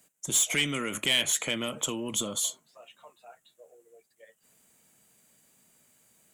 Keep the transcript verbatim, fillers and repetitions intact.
The streamer of gas came out towards us.